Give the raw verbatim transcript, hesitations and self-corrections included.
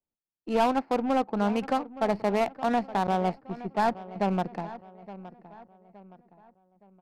Hi ha una fórmula econòmica per a saber on està l'elasticitat del mercat.